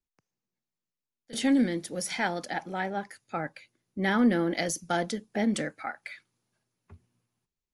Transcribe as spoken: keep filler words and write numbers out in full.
The tournament was held at Lilac Park, now known as Bud Bender Park.